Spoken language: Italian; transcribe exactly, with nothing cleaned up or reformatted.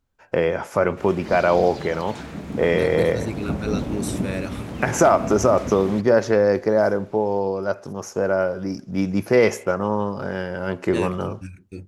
eh, a fare un po' di karaoke, no? Beh, questa sì che è una bella atmosfera. Esatto, esatto, mi piace creare un po' l'atmosfera di, di- di festa, no? Eh, anche Certo, con, certo.